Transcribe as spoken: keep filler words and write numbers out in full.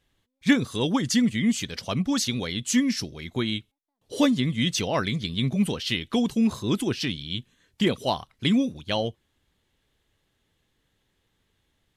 任何未经允许的传播行为均属违规。欢迎与九二零影音工作室沟通合作事宜，电话零五五幺。